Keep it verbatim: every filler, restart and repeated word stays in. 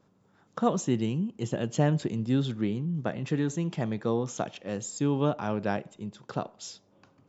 Cloud seeding is an attempt to induce rain by introducing chemicals such as silver iodide into clouds